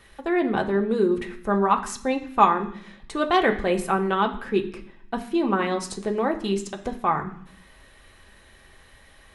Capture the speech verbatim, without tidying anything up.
Father and mother moved from Rock Spring Farm to a better place on Knob Creek, a few miles to the northeast of the farm.